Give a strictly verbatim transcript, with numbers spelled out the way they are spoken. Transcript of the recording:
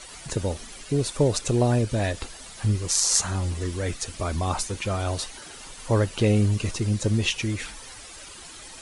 interval, he was forced to lie abed, and he was soundly rated by Master Giles for again getting into mischief.